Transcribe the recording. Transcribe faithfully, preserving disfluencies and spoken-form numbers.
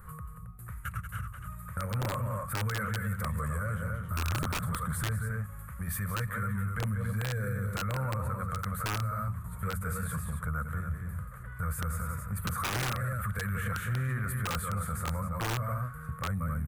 Ah, vraiment, ça envoyait la vie, un voyage, je sais pas trop ce que c'est, mais c'est vrai que mon père me disait, le talent, ça vient pas comme ça, tu peux rester assis sur ton canapé, ça, ça, ça, ça, il se passera rien, il faut que tu ailles le chercher, l'inspiration, ça s'invente pas, c'est pas une, une